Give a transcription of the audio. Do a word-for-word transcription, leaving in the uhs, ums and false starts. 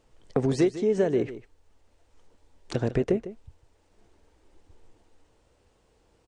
Vous étiez allé. Répétez.